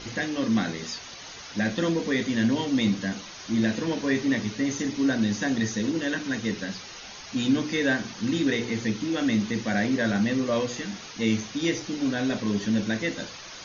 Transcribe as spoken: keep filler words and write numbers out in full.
están normales. La trombopoietina no aumenta y la trombopoietina que esté circulando en sangre se une a las plaquetas y no queda libre efectivamente para ir a la médula ósea y estimular la producción de plaquetas.